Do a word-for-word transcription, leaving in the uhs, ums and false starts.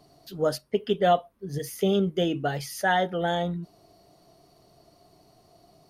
was picked up the same day by Sideline.